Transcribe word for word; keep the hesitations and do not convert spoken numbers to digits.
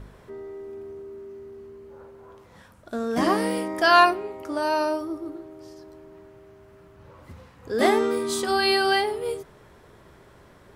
Well, I come close. Let me show you everything.